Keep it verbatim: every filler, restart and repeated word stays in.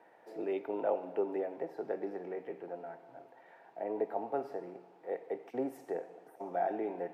లేకుండా ఉంటుంది అంటే so that is related to the not null. And compulsory at least some value in that